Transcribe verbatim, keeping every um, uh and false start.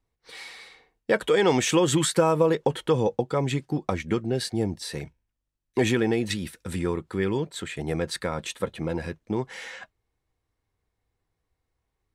Jak to jenom šlo, zůstávali od toho okamžiku až dodnes Němci. Žili nejdřív v Yorkvillu, což je německá čtvrť Manhattanu,